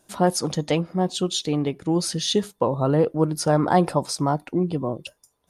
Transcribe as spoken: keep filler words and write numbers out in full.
Ebenfalls unter Denkmalschutz stehende große Schiffbauhalle wurde zu einem Einkaufsmarkt umgebaut.